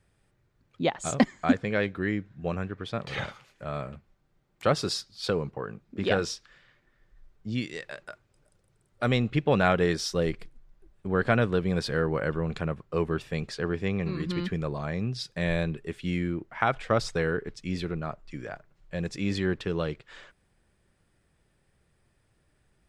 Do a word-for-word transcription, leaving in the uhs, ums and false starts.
Yes. uh, I think I agree one hundred percent with that. Uh, trust is so important because yeah. you, I mean, people nowadays, like, we're kind of living in this era where everyone kind of overthinks everything and mm-hmm. reads between the lines. And if you have trust there, it's easier to not do that. And it's easier to, like,